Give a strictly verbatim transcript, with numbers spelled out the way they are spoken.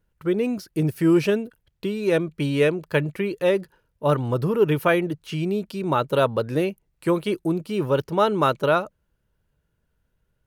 Twinings infusion T M P M country egg और मधुर refined चीनी की मात्रा बदलें क्योंकि उनकी वर्तमान मात्रा